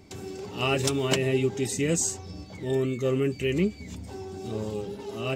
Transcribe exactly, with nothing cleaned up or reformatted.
आज हम आए हैं यूटीसीएस ऑन गवर्नमेंट ट्रेनिंग और आज